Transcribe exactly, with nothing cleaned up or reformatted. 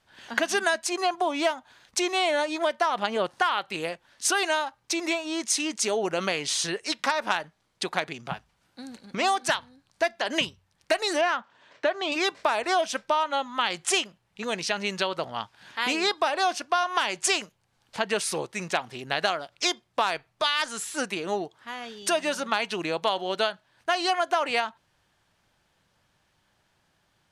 可是呢，今天不一样，今天呢，因为大盘有大跌，所以呢，今天一七九五的美食一开盘就开平盘，没有涨，在等你，等你怎样？等你一百六十八呢买进，因为你相信周董嘛，你一百六十八买进，它就锁定涨停，来到了一百八十四点五，这就是买主流爆波段。那一样的道理啊。